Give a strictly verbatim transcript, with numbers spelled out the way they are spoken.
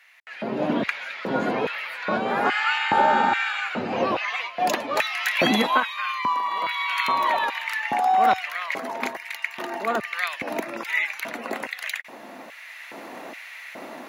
What a throw. What a throw.